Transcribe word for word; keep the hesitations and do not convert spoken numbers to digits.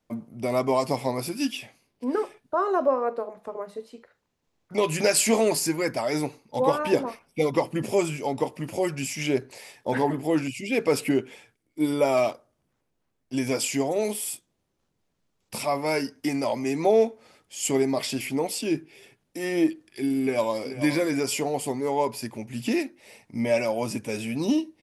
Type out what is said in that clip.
D'un laboratoire pharmaceutique? Non, pas un laboratoire pharmaceutique. Non, d'une assurance, c'est vrai, t'as raison. Encore pire. Voilà. C'est encore plus proche, du- encore plus proche du sujet. Encore plus proche du sujet parce que la, les assurances travaillent énormément sur les marchés financiers. Et leur- déjà, les assurances en Europe, c'est compliqué, mais alors aux États-Unis,